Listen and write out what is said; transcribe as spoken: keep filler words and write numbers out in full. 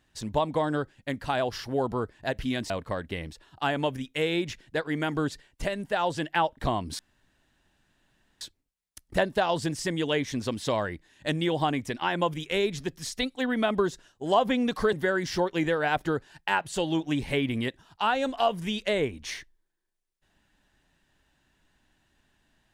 Bumgarner and Kyle Schwarber at P N C Outcard games. I am of the age that remembers ten thousand outcomes. ten thousand simulations, I'm sorry, and Neil Huntington. I am of the age that distinctly remembers loving the Chris very shortly thereafter, absolutely hating it. I am of the age